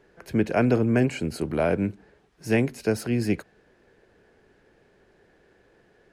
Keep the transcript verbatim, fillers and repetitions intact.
mit anderen Menschen zu bleiben, senkt das Risiko.